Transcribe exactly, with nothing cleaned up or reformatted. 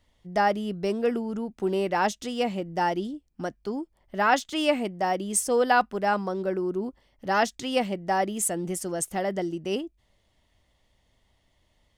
ಹೆದ್ದಾರಿ ಬೆಂಗಳೂರು-ಪುಣೆ ರಾಷ್ಟ್ರೀಯ ಹೆದ್ದಾರಿ ಮತ್ತು ರಾಷ್ಟ್ರೀಯ ಹೆದ್ದಾರಿ ಸೋಲಾಪುರ-ಮಂಗಳೂರು ರಾಷ್ಟ್ರೀಯ ಹೆದ್ದಾರಿ ಸಂಧಿಸುವ ಸ್ಥಳದಲ್ಲಿದೆ.